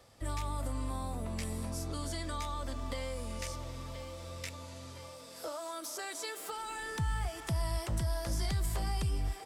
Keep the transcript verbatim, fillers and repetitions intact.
All the moments, losing all the days. Oh, I'm searching for